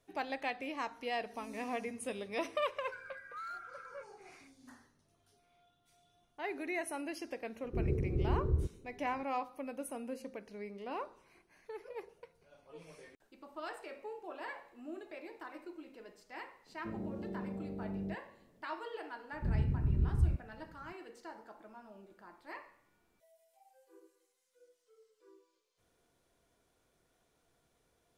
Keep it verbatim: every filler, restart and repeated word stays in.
பல்ல காட்டி ஹாப்பியா இருப்பாங்க அப்படின்னு சொல்லுங்க. ஐ குடியா சந்தோஷத்தை கண்ட்ரோல் பண்ணிக்கிறீங்களா? நான் கேமரா ஆஃப் பண்ணதை சந்தோஷப்பட்டுருவீங்களா? இப்போ ஃபர்ஸ்ட் எப்பவும் போல மூணு பேரையும் தலைக்கு குளிக்க வச்சுட்டேன். ஷாம்பு போட்டு தலை குளிப்பாட்டிட்டு டவல்ல நல்லா ட்ரை பண்ணிடலாம். ஸோ இப்போ நல்லா காய வச்சுட்டு அதுக்கப்புறமா நான் உங்களுக்கு காட்டுறேன்.